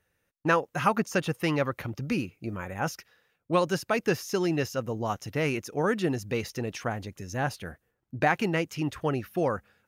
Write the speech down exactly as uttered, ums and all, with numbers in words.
Now, how could such a thing ever come to be, you might ask? Well, despite the silliness of the law today, its origin is based in a tragic disaster. Back in nineteen twenty-four,